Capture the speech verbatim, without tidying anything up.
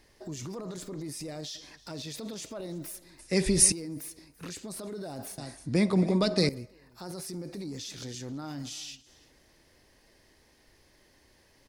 Os governadores provinciais, a gestão transparente, eficiente e responsabilidade, bem como combater as assimetrias regionais.